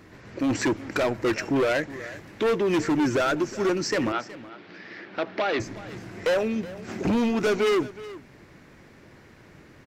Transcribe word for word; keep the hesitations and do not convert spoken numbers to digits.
com o seu carro particular, todo uniformizado, furando semáforo. Rapaz, é um rumo da ver...